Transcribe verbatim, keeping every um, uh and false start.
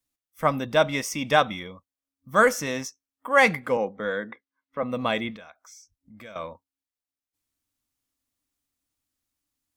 from the W C W versus Greg Goldberg from the Mighty Ducks. Go.